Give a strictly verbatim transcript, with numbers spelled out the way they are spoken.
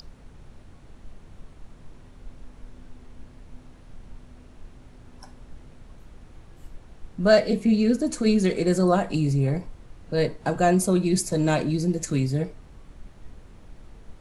But if you use the tweezer, it is a lot easier. But I've gotten so used to not using the tweezer.